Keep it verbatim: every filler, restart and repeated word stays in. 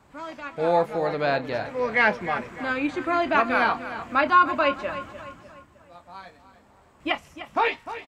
Or for the bad guy. A little gas money. No, you should probably back out. My dog will bite you. Yes, yes. Hey!